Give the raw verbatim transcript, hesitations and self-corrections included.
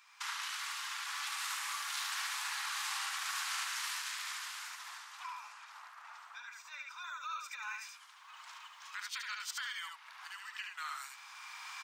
Better stay clear of those guys. Let's check out the stadium, and then we can, uh...